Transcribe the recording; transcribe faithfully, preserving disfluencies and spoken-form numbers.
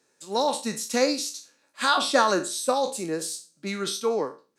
lost its taste, how shall its saltiness be restored?